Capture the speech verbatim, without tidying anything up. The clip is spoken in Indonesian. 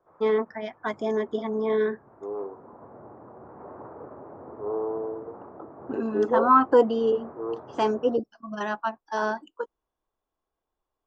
Ya, kayak latihan-latihannya. Hmm. Hmm. Mhm, sama waktu di S M P juga beberapa, eee, ikut